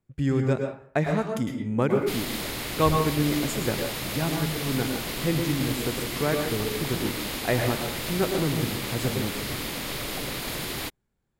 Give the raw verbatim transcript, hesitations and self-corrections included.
ꯄꯤꯌꯣꯗ ꯑꯩꯍꯥꯛꯀꯤ ꯃꯔꯨꯞꯀꯤ ꯀꯝꯄꯅꯤ ꯑꯁꯤꯗ ꯌꯥꯝꯅ ꯊꯨꯅ ꯍꯦꯟꯖꯤꯟꯅ ꯁꯕꯁꯀ꯭ꯔꯥꯏꯕ ꯇꯧꯔꯛꯈꯤꯕꯗꯨ ꯑꯩꯍꯥꯛ ꯉꯛꯃꯟꯗꯅ ꯊꯥꯖꯕ ꯉꯝꯗꯦ ꯫